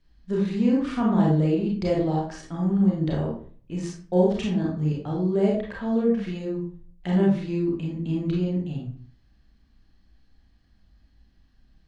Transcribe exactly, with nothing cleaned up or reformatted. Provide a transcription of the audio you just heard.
The view from my Lady Dedlock's own window is alternately a lead-colored view and a view in Indian ink.